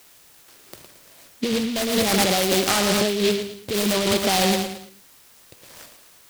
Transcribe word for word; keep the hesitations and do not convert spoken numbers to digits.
This is Melanie Andrei, honestly, didn't know what to say.